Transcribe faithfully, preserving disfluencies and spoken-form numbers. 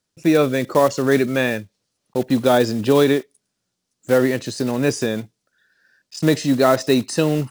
of incarcerated man. Hope you guys enjoyed it. Very interesting on this end. Just make sure you guys stay tuned